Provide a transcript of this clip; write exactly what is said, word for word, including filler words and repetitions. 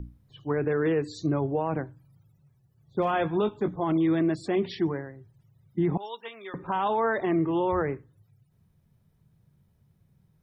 where there is no water. So I have looked upon you in the sanctuary, beholding your power and glory.